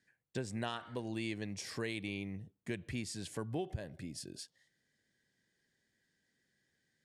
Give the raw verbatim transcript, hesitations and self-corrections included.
does not believe in trading good pieces for bullpen pieces.